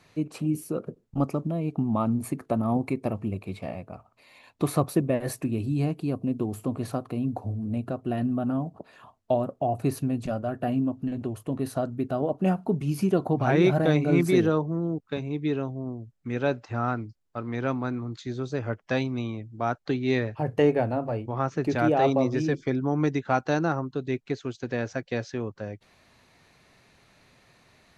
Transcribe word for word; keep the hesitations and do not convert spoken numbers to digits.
ये चीज मतलब ना एक मानसिक तनाव की तरफ लेके जाएगा। तो सबसे बेस्ट यही है कि अपने दोस्तों के साथ कहीं घूमने का प्लान बनाओ, और ऑफिस में ज़्यादा टाइम अपने दोस्तों के साथ बिताओ, अपने आप को बिजी रखो भाई भाई हर कहीं एंगल भी से। रहूं, कहीं भी रहूं, मेरा ध्यान और मेरा मन उन चीजों से हटता ही नहीं है। बात तो ये है, हटेगा ना भाई, वहां से क्योंकि जाता ही आप नहीं। अभी, जैसे फिल्मों में दिखाता है ना, हम तो देख के सोचते थे ऐसा कैसे होता है।